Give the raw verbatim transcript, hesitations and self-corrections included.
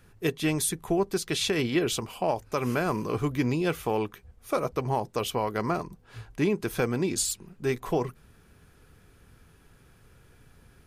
Ett gäng psykotiska tjejer som hatar män och hugger ner folk för att de hatar svaga män. Det är inte feminism, det är kork.